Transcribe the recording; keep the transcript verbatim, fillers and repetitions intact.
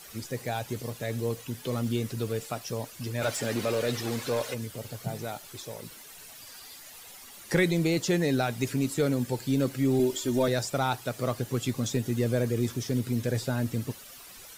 distecati e proteggo tutto l'ambiente dove faccio generazione di valore aggiunto e mi porto a casa i soldi. Credo invece nella definizione un pochino più, se vuoi, astratta, però che poi ci consente di avere delle discussioni più interessanti, un po'